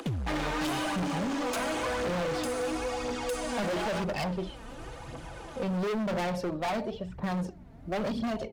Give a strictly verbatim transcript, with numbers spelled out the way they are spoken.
Aber ich versuche eigentlich im Leben Bereich, soweit ich es kann, wenn ich halt